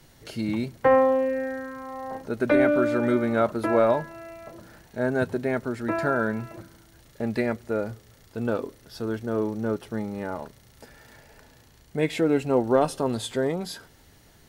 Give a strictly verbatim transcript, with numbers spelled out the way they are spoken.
key, that the dampers are moving up as well, and that the dampers return and damp the, the note, so there's no notes ringing out. Make sure there's no rust on the strings.